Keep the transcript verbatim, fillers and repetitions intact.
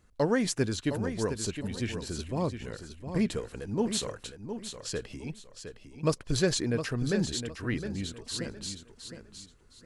A race that has given the world such musicians as Wagner, Beethoven, and Mozart, said he, must possess in a tremendous degree the musical sense.